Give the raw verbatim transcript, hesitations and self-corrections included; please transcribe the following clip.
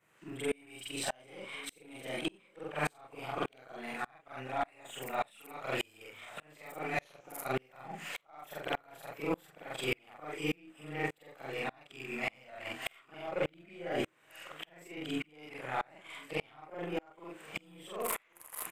जो इमेज की साइज है इमेज आएगी। तो फ्रेंड्स आपको यहाँ पर क्या कर लेना है, पंद्रह या सोलह सोलह कर लीजिए। फ्रेंड्स यहाँ पर मैं सत्रह कर लेता हूँ, आप सत्रह कर सकते हो, सत्रह के यहाँ पर एक इमेज चेक कर लेना है कि में है या नहीं। यहाँ पर डी पी आई फ्रेंड्स ये डी पी आई दिख रहा है, तो यहाँ पर भी आपको तीन सौ